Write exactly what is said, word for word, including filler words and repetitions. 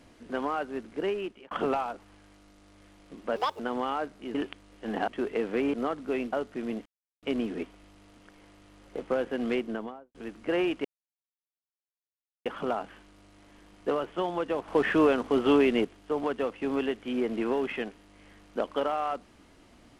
namaz with great ikhlas. But namaz is and have to evade, not going to help him in any way. A person made namaz with great ikhlas. There was so much of khushu and khuzu in it, so much of humility and devotion. The qiraat